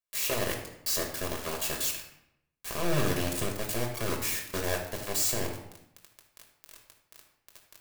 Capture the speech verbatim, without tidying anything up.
"Sherry," said Colonel Rochester, "how near do you think we can approach without the pursuit?"